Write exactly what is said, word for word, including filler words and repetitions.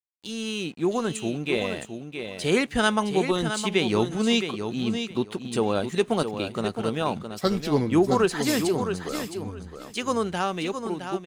이 요거는 좋은 게 제일 편한 방법은 집에 여분의 그 이 노트북 저 뭐야 휴대폰 같은 게 있거나 그러면 사진 찍어 놓는 요거를 사진을 찍어 놓는 거예요. 찍어 놓은 다음에 옆으로